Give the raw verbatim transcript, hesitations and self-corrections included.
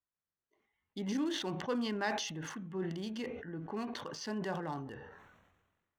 Il joue son premier match de Football League le contre Sunderland.